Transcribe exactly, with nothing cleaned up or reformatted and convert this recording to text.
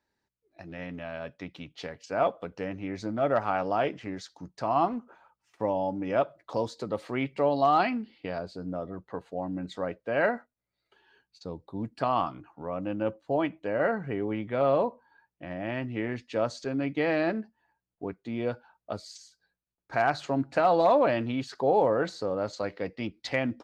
And then uh, I think he checks out. But then here's another highlight. Here's Kutang from, yep, close to the free throw line. He has another performance right there. So Kutang running a point there. Here we go. And here's Justin again with the uh, a pass from Tello, and he scores. So that's like, I think, ten